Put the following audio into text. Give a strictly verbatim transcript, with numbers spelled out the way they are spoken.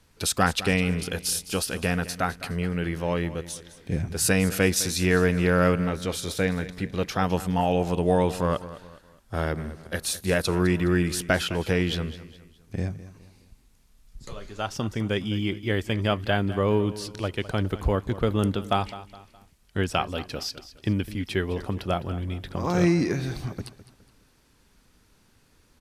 the scratch games, it's just, again, it's that community vibe. It's yeah. the same faces year in, year out, and as just was saying, like the people that travel from all over the world for it. Um, it's yeah, it's a really, really special occasion. Yeah. So, like, is that something that you you're thinking of down the road, like a kind of a Cork equivalent of that, or is that like just in the future? We'll come to that when we need to come I, to it. Uh,